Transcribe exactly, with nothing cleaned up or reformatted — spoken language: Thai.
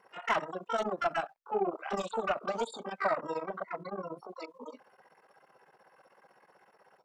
อากาศมันเป็นเพื่อนอยู่กับแบบคู่อันนี้คือแบบไม่ได้คิดมาก่อนเลยมันก็ทำให้รู้สึกอย่างนี้